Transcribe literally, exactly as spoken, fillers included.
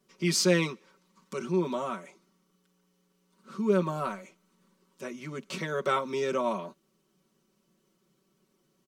He's saying, but who am I? Who am I that you would care about me at all?